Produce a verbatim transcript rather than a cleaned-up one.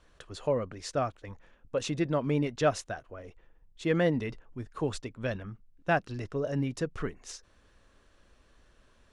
It was horribly startling, but she did not mean it just that way. She amended, with caustic venom, "That little Anita Prince."